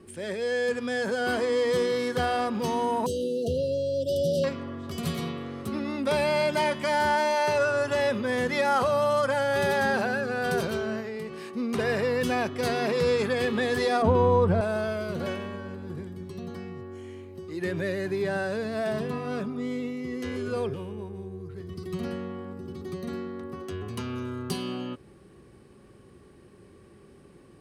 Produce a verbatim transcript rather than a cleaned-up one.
Enfermedades de amores, ven acá, abre media hora, ven acá, iré media hora, iré media mi dolor.